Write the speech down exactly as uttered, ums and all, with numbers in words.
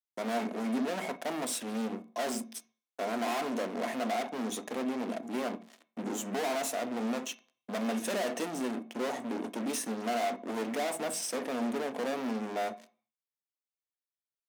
تمام، ويجيب لنا حكام مصريين قصد، تمام، عمدا، واحنا بعتنا المذكرة دي من قبلها بأسبوع مثلا قبل الماتش. لما الفرقة تنزل تروح بالأتوبيس للملعب ويرجعوا في نفس الساعة، كانوا يجيبوا قرار من